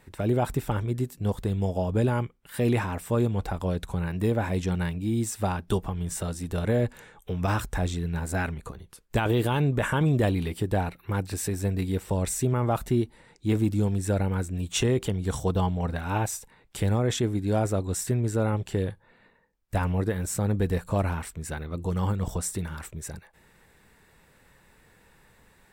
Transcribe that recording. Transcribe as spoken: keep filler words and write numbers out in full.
ولی وقتی فهمیدید نقطه مقابلم خیلی حرفای متقاعد کننده و هیجان انگیز و دوپامین سازی داره، اون وقت تجدید نظر میکنید. دقیقاً به همین دلیله که در مدرسه زندگی فارسی من وقتی یه ویدیو میذارم از نیچه که میگه خدا مرده است، کنارش یه ویدیو از آگوستین میذارم که در مورد انسان بدهکار حرف میزنه و گناه نخستین حرف میزنه.